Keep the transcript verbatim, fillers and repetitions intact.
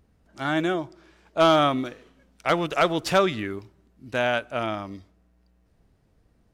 I know. Um, I will I will tell you that um,